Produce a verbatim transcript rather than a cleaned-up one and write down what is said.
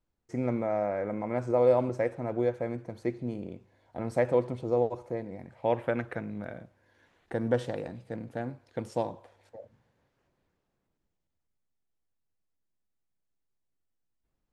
لما لما عملنا استدعاء ولي امر ساعتها، انا ابويا فاهم انت مسكني. انا من ساعتها قلت مش هزوغ تاني يعني. الحوار فعلا كان كان بشع يعني، كان فاهم كان صعب.